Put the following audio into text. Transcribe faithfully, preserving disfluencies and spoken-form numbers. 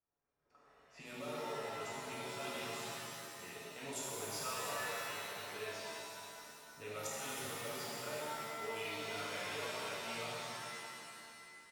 Sin embargo, en los últimos años eh, hemos comenzado a ver algunas diferencias. De bastante central, hoy una realidad operativa